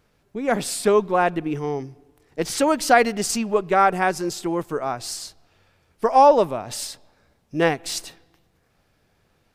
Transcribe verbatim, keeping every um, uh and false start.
We are so glad to be home. It's so excited to see what God has in store for us, for all of us, next.